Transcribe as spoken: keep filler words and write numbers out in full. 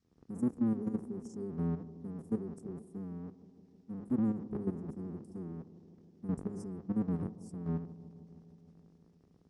As if my life were shaven and fitted to a frame, and could not breathe without a key, and 'twas like midnight sun.